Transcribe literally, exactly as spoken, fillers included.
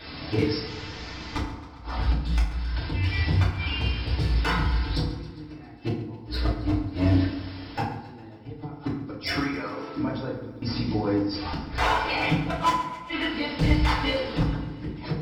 Yes. Trio, much like the Beastie Boys.